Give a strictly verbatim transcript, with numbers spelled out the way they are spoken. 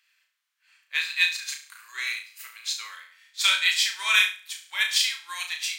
It's, it's, it's a great flipping story. So it, she wrote it, when she wrote it, she